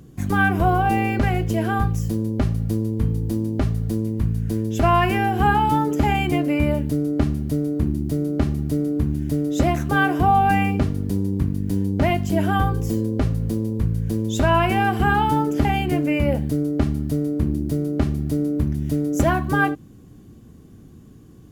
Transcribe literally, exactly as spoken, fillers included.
Maar hoi met je hand. Zwaai je hand heen en weer. Zeg maar hoi met je hand. Zwaai je hand heen en weer. Sag maar